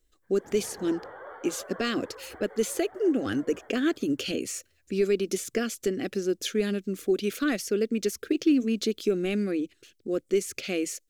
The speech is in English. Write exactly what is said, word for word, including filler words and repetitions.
what this one is about. But the second one, the Guardian case, we already discussed in episode three hundred forty-five. So let me just quickly rejig your memory what this case